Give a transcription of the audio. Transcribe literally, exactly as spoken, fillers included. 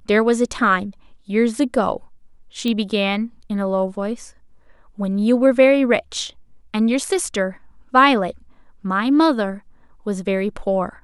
There was a time, years ago, she began in a low voice, when you were very rich, and your sister, Violet, my mother, was very poor.